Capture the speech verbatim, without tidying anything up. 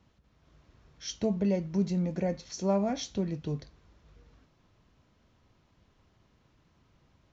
что блядь будем играть в слова что ли тут